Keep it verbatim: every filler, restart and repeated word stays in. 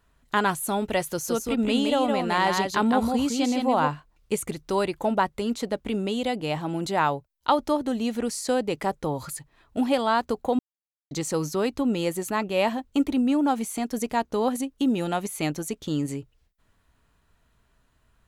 A nação presta sua, sua primeira, primeira homenagem a Maurice Genevoix, escritor e combatente da Primeira Guerra Mundial, autor do livro Ceux de quatorze, um relato de seus oito meses na guerra entre mil novecentos e quatorze e mil novecentos e quinze.